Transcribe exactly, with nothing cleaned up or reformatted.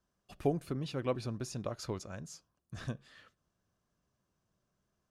Punkt für mich war, glaube ich, so ein bisschen Dark Souls eins.